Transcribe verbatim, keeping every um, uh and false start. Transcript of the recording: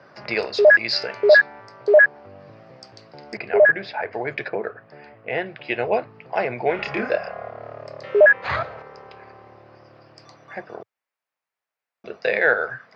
The deal is with these things. We can now produce a hyperwave decoder. And you know what? I am going to do that. Hyperwave. There.